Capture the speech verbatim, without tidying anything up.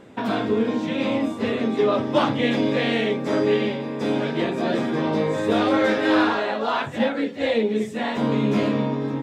My blue jeans didn't do a fucking thing for me. I guess I was sober night. I watched everything you sent me.